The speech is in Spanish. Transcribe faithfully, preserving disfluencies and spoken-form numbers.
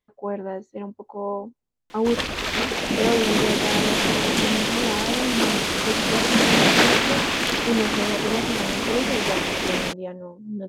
cuerdas era un poco aburrido, pero hoy en día ya lo estoy mejorado y uno se ve relacionado con eso, igual que hoy en día no, no